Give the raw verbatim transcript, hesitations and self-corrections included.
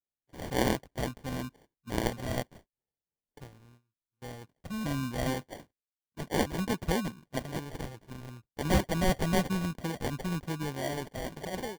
I'm not, I'm not, I'm not even, I'm not even